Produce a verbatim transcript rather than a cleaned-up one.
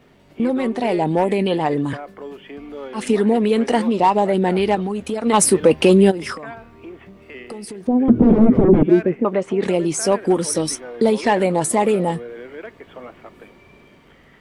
No me entra el amor en el alma, afirmó mientras miraba de manera muy tierna a su pequeño hijo. Consultada por un sacerdote sobre si realizó cursos, la hija de Nazarena